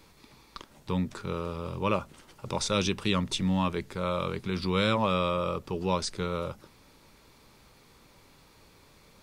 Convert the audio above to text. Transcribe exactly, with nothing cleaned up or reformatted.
Donc euh, voilà. À part ça, j'ai pris un petit mot avec, euh, avec les joueurs euh, pour voir est-ce que